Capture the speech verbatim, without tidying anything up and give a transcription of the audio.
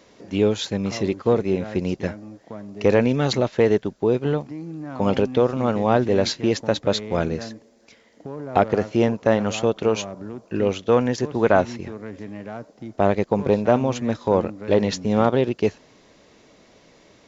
Dios de misericordia infinita, que reanimas la fe de tu pueblo con el retorno anual de las fiestas pascuales, acrecienta en nosotros los dones de tu gracia, para que comprendamos mejor la inestimable riqueza